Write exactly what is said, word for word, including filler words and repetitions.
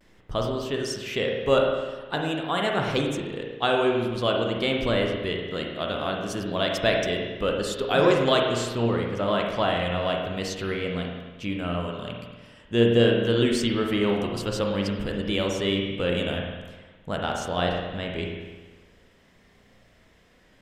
Puzzle shit is shit, but I mean, I never hated it. I always was like, well, the gameplay is a bit like I don't. I, this isn't what I expected, but the sto- I always like the story because I like Clay and I like the mystery and like Juno and like the, the the Lucy reveal that was for some reason put in the D L C. But you know, let that slide maybe.